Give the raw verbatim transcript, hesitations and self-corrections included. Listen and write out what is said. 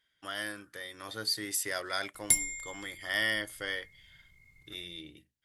mente, y no sé si, si hablar con, con mi jefe y